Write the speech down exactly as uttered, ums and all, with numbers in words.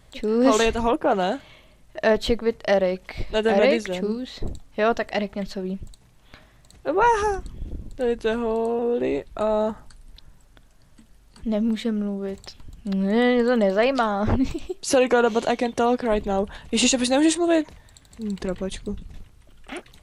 Čus. Ale je to holka, ne? Uh, chick with Eric. Ne, to je Eric, čus. Jo, tak Eric něco ví. Váha. Tady to je holly a... Nemůže mluvit. Ne, mě to nezajímá. Sorry, God, but I can talk right now. Ježiš, proč nemůžeš mluvit? Hm, trapačku.